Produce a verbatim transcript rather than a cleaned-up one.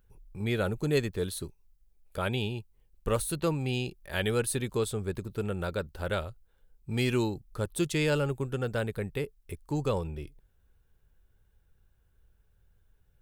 మీరనుకునేది తెలుసు, కానీ ప్రస్తుతం మీ యానివర్సరీ కోసం వెతుకుతున్న నగ ధర మీరు ఖర్చు చేయాలనుకుంటున్న దానికంటే ఎక్కువగా ఉంది.